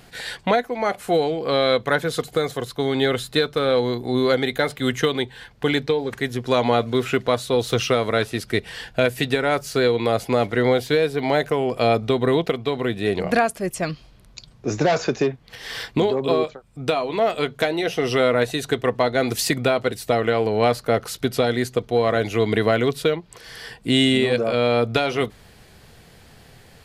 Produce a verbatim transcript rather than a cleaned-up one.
Майкл Макфол, профессор Стэнфордского университета, американский ученый, политолог и дипломат, бывший посол США в Российской Федерации, у нас на прямой связи. Майкл, доброе утро, добрый день вам. Здравствуйте. Здравствуйте. Ну, э, да, у нас, конечно же, российская пропаганда всегда представляла вас как специалиста по оранжевым революциям. И ну, да. э, даже